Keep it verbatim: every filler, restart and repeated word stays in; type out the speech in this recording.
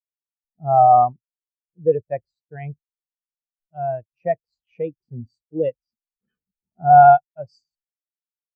uh, that affects strength, uh, checks, shakes, and splits. Uh, a